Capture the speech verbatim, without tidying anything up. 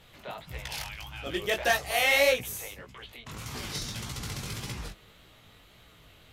Stop standing. Let me get that ace!